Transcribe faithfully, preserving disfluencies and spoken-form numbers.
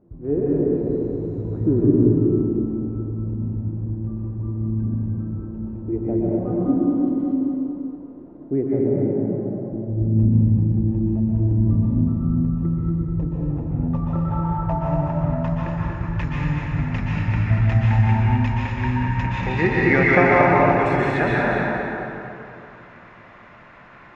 Şimdi yöntem anlamında söyleyeceğim.